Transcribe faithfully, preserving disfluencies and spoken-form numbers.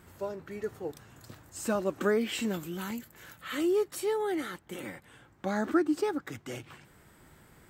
fun, beautiful celebration of life. How you doing out there? Barbara, did you have a good day?